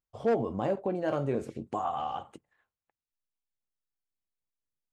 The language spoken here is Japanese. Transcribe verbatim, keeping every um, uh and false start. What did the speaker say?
ホーム真横に並んでるんですよ。バーって。